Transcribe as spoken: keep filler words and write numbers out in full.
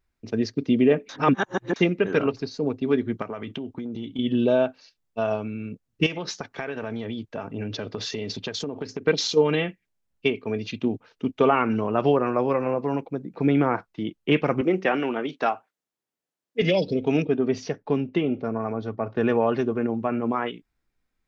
discutibile, ah, sempre per lo stesso motivo di cui parlavi tu, quindi il um, devo staccare dalla mia vita in un certo senso, cioè sono queste persone che, come dici tu, tutto l'anno lavorano, lavorano, lavorano come, come i matti e probabilmente hanno una vita mediocre, comunque dove si accontentano la maggior parte delle volte, dove non vanno mai